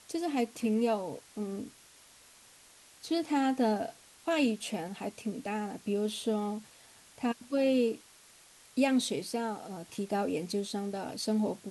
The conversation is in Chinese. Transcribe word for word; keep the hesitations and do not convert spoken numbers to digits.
就是还挺有嗯，其实他的话语权还挺大的。比如说，他会让学校呃提高研究生的生活